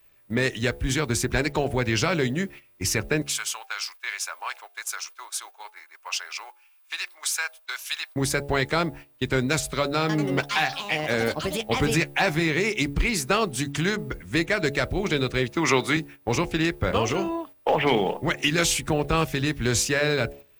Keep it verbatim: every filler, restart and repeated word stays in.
Mais il y a plusieurs de ces planètes qu'on voit déjà à l'œil nu et certaines qui se sont ajoutées récemment et qui vont peut-être s'ajouter aussi au cours des, des prochains jours. Philippe Moussette de philippe moussette point com, qui est un astronome, à, euh, on peut dire, on peut dire avéré et président du club Vega de Cap-Rouge, de notre invité aujourd'hui. Bonjour Philippe. Bonjour. Bonjour. Ouais, et là, je suis content, Philippe, le ciel